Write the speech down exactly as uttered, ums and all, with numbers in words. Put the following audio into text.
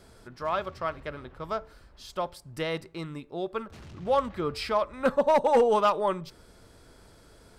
to drive or trying to get into cover. Stops dead in the open. One good shot. No, that one